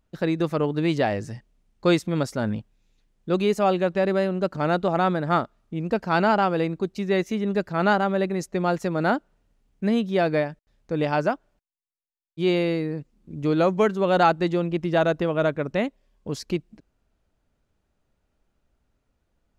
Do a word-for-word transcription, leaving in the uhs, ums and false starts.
ख़रीदो फ़रोख्त भी जायज़ है, कोई इसमें मसला नहीं। लोग ये सवाल करते हैं अरे भाई उनका खाना तो हराम है ना। हाँ, इनका खाना हराम है, लेकिन कुछ चीज़ें ऐसी जिनका खाना हराम है लेकिन इस्तेमाल से मना नहीं किया गया। तो लिहाजा ये जो लव बर्ड्स वगैरह आते हैं जो उनकी तिजारतें वगैरह करते हैं उसकी